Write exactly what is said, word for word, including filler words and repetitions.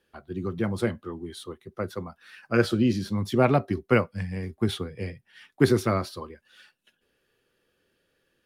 ricordiamo sempre questo, perché poi insomma adesso di ISIS non si parla più, però eh, questo è, questo è stata la storia.